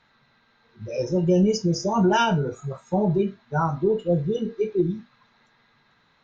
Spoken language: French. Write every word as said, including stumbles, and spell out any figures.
Des organismes semblables furent fondés dans d'autres villes et pays.